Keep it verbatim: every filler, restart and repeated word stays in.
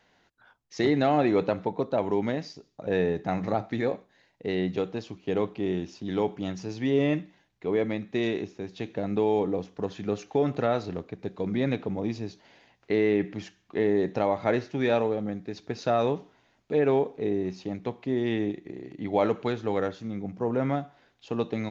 Sí, no, digo, tampoco te abrumes eh, tan rápido. Eh, yo te sugiero que si lo pienses bien, que obviamente estés checando los pros y los contras de lo que te conviene. Como dices, eh, pues eh, trabajar y estudiar obviamente es pesado, pero eh, siento que eh, igual lo puedes lograr sin ningún problema. Solo tengo